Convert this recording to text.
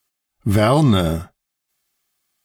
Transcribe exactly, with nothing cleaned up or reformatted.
Wärme.